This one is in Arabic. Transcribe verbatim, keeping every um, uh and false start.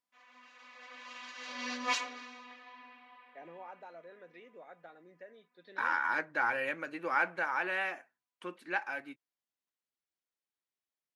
يعني هو عدى على ريال مدريد وعدى على مين تاني؟ توتنهام. عدى على ريال مدريد وعدى على توت لا دي